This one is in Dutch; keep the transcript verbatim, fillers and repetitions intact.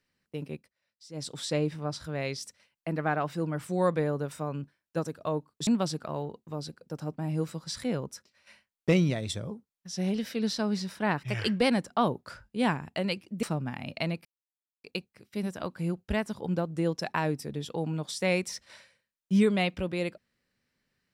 denk ik, zes of zeven was geweest. En er waren al veel meer voorbeelden van dat ik ook... was ik al, was ik, dat had mij heel veel gescheeld. Ben jij zo? Dat is een hele filosofische vraag. Kijk, ja. ik ben het ook. Ja, en ik dit van mij. En ik, ik vind het ook heel prettig om dat deel te uiten. Dus om nog steeds... Hiermee probeer ik